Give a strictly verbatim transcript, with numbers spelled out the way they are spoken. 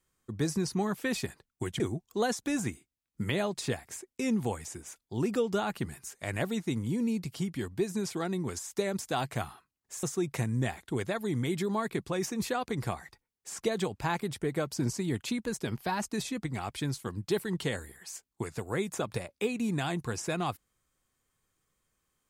your business more efficient, which you less busy. Mail checks, invoices, legal documents, and everything you need to keep your business running with Stamps dot com. Seamlessly connect with every major marketplace and shopping cart. Schedule package pickups and see your cheapest and fastest shipping options from different carriers with rates up to eighty-nine percent off.